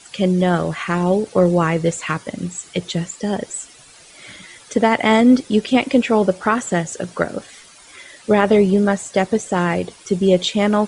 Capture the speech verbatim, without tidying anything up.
can know how or why this happens. It just does. To that end, you can't control the process of growth. Rather, you must step aside to be a channel